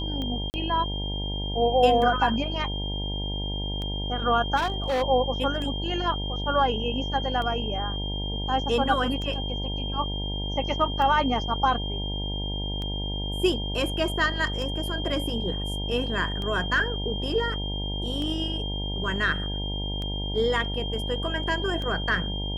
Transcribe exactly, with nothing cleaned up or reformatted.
Mutila o, en o también en Roatán o, o, o solo en Mutila o solo ahí, en Islas de la Bahía. Está esa eh, zona no, turística es que, que sé que yo sé que son cabañas aparte. Sí, es que están la, es que son tres islas, es la Roatán, Utila y Guanaja. La que te estoy comentando es Roatán.